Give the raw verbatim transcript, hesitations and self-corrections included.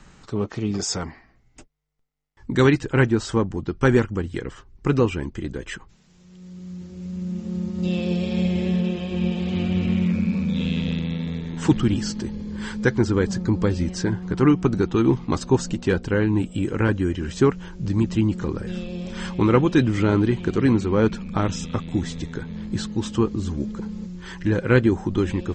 кризиса. Говорит Радио Свобода. Поверх барьеров. Продолжаем передачу. «Футуристы». Так называется композиция, которую подготовил московский театральный и радиорежиссер Дмитрий Николаев. Он работает в жанре, который называют арс-акустика – искусство звука. Для радиохудожников